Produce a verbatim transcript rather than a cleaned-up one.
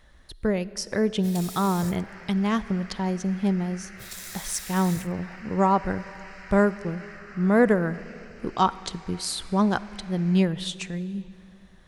Briggs urging them on and anathematizing him as a scoundrel, robber, burglar, murderer, who ought to be swung up to the nearest tree.